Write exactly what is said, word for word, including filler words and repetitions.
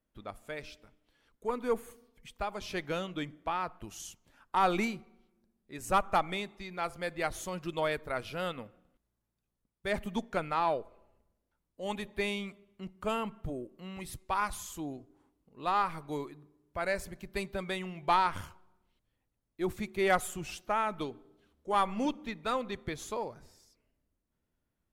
da festa, quando eu estava chegando em Patos, ali, exatamente nas mediações do Noé Trajano, perto do canal, onde tem um campo, um espaço largo, parece-me que tem também um bar, eu fiquei assustado com a multidão de pessoas.